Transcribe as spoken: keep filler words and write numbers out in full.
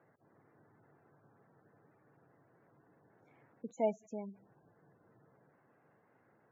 Участие.